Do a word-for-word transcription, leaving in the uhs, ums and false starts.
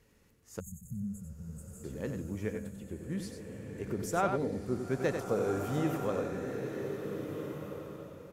Ça, de bouger un tout petit peu plus. Et comme ça, bon, on peut peut-être vivre